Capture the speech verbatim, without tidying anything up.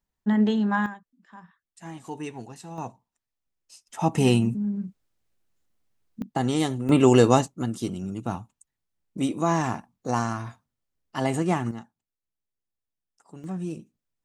นั้นดีมากค่ะ ใช่ Coldplay ผมก็ชอบ ชอบเพอืลง ม ตอนนี้ยังไม่รู้เลยว่ามันเขียนอย่างงี้หรือเปล่า วิว่าลา อะไรสักอย่างหนึ่งอะ คุ้นเปล่าพี่?